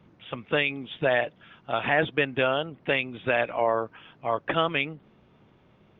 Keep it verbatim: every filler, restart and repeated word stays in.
some things that uh, has been done, things that are are coming,